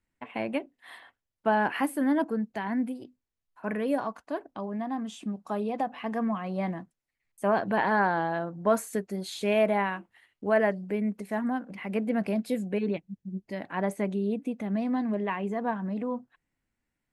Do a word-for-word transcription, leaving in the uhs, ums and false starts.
حاجة. فحاسة ان انا كنت عندي حرية اكتر، او ان انا مش مقيدة بحاجة معينة، سواء بقى بصة الشارع، ولد بنت، فاهمة؟ الحاجات دي ما كانتش في بالي، يعني كنت على سجيتي تماما، واللي عايزاه بعمله.